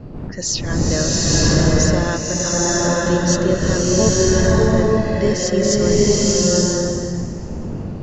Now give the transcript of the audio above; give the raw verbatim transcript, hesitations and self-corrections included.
ka-struggle sa panahon na they still have hope that this season